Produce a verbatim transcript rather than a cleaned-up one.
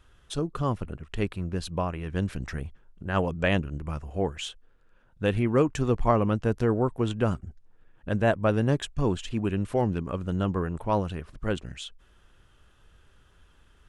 so confident of taking this body of infantry, now abandoned by the horse, that he wrote to the Parliament that their work was done, and that by the next post he would inform them of the number and quality of the prisoners.